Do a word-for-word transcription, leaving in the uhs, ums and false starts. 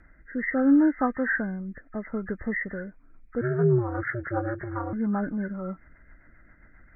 She suddenly felt ashamed of her duplicity, but even more she dreaded how he might meet her.